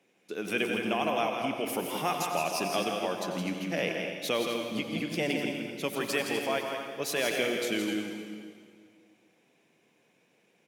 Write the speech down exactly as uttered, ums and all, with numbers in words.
that it would not allow people from hotspots in other parts of the U K. So you, you can't even, so for example, if I, let's say I go to